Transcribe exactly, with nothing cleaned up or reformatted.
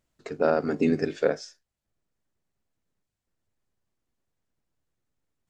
كده مدينة الفاس.